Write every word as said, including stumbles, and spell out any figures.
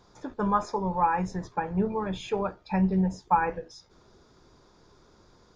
Most of the muscle arises by numerous short tendinous fibers.